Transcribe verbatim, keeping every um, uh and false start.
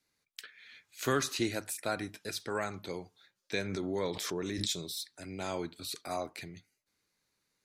First he had studied Esperanto, then the world's religions, and now it was alchemy.